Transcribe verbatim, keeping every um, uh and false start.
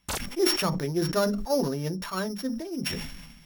This jumping is done only in times of danger.